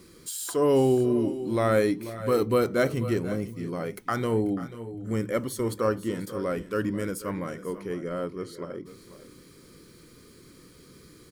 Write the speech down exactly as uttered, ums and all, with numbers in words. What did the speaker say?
So like, but but that can get lengthy. Like I know when episodes start getting to like thirty minutes, I'm like, okay, guys, let's like